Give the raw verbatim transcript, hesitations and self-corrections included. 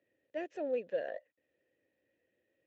That's only the